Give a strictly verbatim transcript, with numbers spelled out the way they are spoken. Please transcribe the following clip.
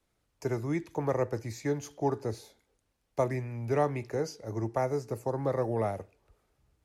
Traduït com a repeticions curtes palindròmiques agrupades de forma regular.